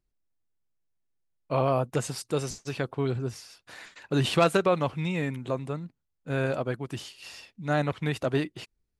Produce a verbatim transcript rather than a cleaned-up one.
Ah, das ist, das ist sicher cool. Das, also ich war selber noch nie in London, äh, aber gut, ich, nein, noch nicht, aber ich